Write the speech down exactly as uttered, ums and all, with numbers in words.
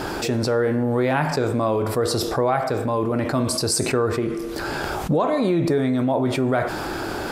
Are in reactive mode versus proactive mode when it comes to security. What are you doing and what would you recommend?